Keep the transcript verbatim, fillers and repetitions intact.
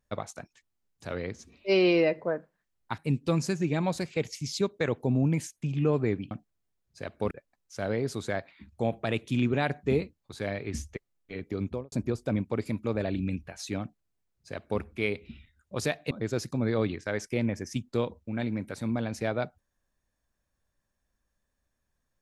bastante, ¿sabes? Sí, de acuerdo. Entonces, digamos ejercicio, pero como un estilo de vida, o sea, por, ¿sabes? O sea, como para equilibrarte, o sea, este, en todos los sentidos también, por ejemplo, de la alimentación, o sea, porque, o sea, es así como de, oye, ¿sabes qué? Necesito una alimentación balanceada.